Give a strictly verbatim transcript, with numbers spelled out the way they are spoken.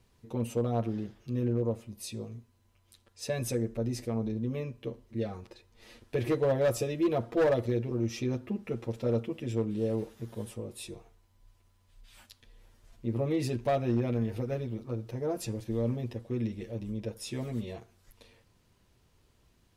consolarli nelle loro afflizioni, senza che patiscano detrimento gli altri, perché con la grazia divina può la creatura riuscire a tutto e portare a tutti sollievo e consolazione. Mi promise il Padre di dare ai miei fratelli la detta grazia, particolarmente a quelli che ad imitazione mia